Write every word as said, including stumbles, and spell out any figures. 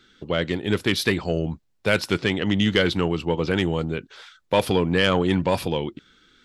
wagon. And if they stay home, that's the thing. I mean, you guys know as well as anyone that Buffalo now in Buffalo